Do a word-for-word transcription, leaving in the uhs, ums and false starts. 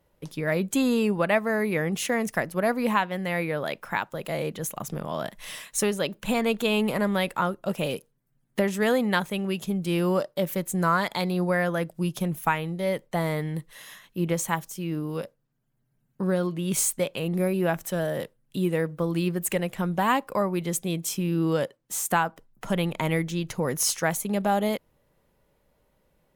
like your I D, whatever, your insurance cards, whatever you have in there, you're like, crap, like I just lost my wallet. So he's like panicking, and I'm like, oh, okay, there's really nothing we can do. If it's not anywhere like we can find it, then you just have to release the anger. You have to either believe it's going to come back, or we just need to stop putting energy towards stressing about it.